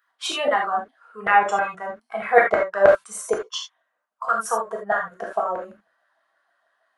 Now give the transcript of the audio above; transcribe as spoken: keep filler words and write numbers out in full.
She and Egon, who now joined them and heard them both to stitch, consulted none with the following.